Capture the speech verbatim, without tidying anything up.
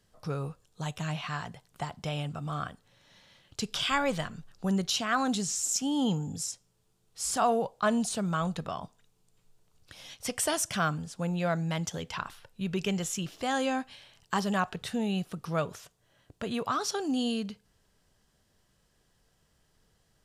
grew like I had that day in Vermont. To carry them when the challenges seems so unsurmountable. Success comes when you're mentally tough. You begin to see failure as an opportunity for growth. But you also need